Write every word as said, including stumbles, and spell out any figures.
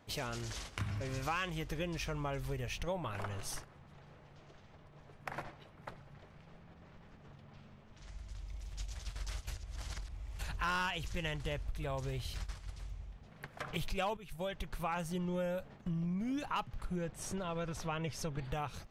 an. Weil wir waren hier drin schon mal, wo der Strom an ist. Ah, ich bin ein Depp, glaube ich. Ich glaube, ich wollte quasi nur Mühe abkürzen, aber das war nicht so gedacht.